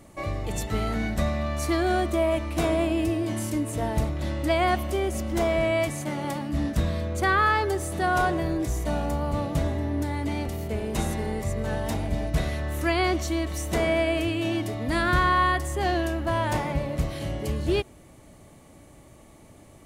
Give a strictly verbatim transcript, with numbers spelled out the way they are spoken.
It's been two decades since I left this place, and time has stolen so many faces. My friendships, they did not survive the years.